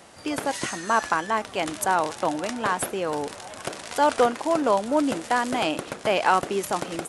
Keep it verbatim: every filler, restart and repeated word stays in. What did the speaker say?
ที่สัทธรรมาปานลาแก่นเจ้าตรงเว้งลาเซียวเจ้าโดนคู่หลงมู่หนิงต้านไหนแต่เอาปีสองเฮง